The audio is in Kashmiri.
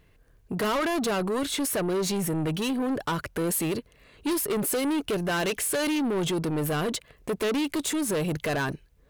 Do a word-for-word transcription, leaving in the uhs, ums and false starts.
گاؤڈا جاگور چھُ سمٲجی زِنٛدگی ہُنٛد اکھ تٲثیر یُس انسٲنی کِردارٕکۍ سٲری موجودٕ مِزاج تہٕ طریقہٕ چھُ ظٲہِر کران۔